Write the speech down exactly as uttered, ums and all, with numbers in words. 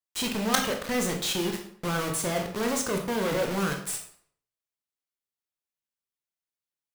"She can walk at present, Chief," Ronald said. "Let us go forward at once."